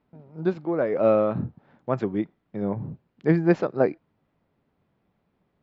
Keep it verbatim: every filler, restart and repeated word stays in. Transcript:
just go like uh once a week, you know. There's there's some like